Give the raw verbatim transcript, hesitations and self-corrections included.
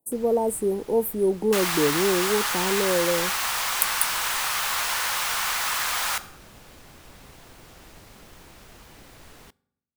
tí Bọ́lá ṣe, ó fi ogún ẹgbẹ̀rún owó ta lọ́rẹ.